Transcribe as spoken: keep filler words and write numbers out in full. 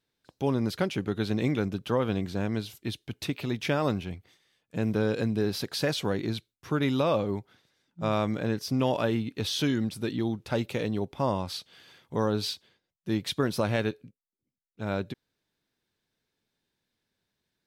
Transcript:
born in this country, because in England the driving exam is is particularly challenging, and the and the success rate is pretty low, um, and it's not a assumed that you'll take it and you'll pass. Whereas the experience I had at uh,